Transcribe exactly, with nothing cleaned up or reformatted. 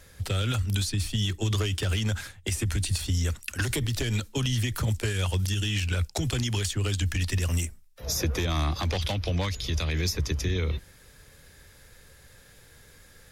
de ses filles Audrey et Karine et ses petites filles. Le capitaine Olivier Camper dirige la compagnie bressuraise depuis l'été dernier. C'était un, important pour moi qui est arrivé cet été. Euh